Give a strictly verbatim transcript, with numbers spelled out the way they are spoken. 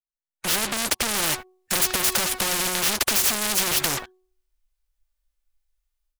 «Я бы отпала», — расплескав половину жидкости на одежду.